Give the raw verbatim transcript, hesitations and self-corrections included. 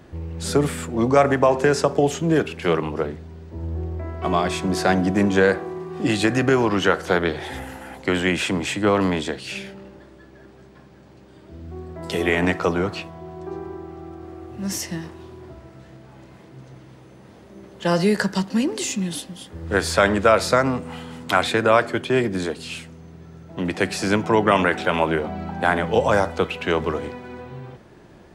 Sırf Uygar bir baltaya sap olsun diye tutuyorum burayı. Ama şimdi sen gidince iyice dibe vuracak tabii. Gözü işim işi görmeyecek. Geriye ne kalıyor ki? Nasıl ya? Radyoyu kapatmayı mı düşünüyorsunuz? E sen gidersen her şey daha kötüye gidecek. Bir tek sizin program reklam alıyor. Yani o ayakta tutuyor burayı.